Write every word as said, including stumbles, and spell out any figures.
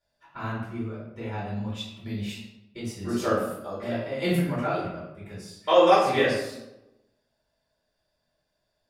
and we were they had a much diminished incidence of Return. uh, Okay. infant mortality though, because Oh, that's again, yes.